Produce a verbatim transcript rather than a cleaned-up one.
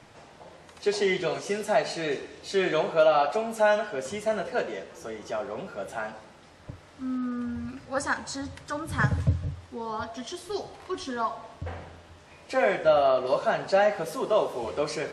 这是一种新菜式，是融合了中餐和西餐的特点，所以叫融合餐。嗯，我想吃中餐，我只吃素，不吃肉。这儿的罗汉斋和素豆腐都是